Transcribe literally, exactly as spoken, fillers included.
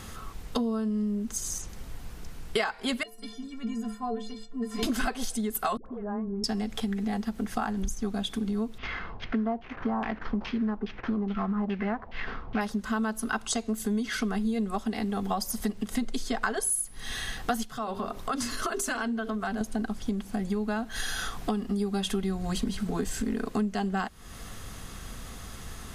Und ja, ihr wisst, ich liebe diese Vorgeschichten, deswegen packe ich die jetzt auch hier rein, wie ich Jeanette kennengelernt habe und vor allem das Yoga-Studio. Ich bin letztes Jahr, als ich entschieden habe, ich ziehe in den Raum Heidelberg, war ich ein paar Mal zum Abchecken für mich schon mal hier ein Wochenende, um rauszufinden, finde ich hier alles, was ich brauche. Und unter anderem war das dann auf jeden Fall Yoga und ein Yoga-Studio, wo ich mich wohlfühle. Und dann war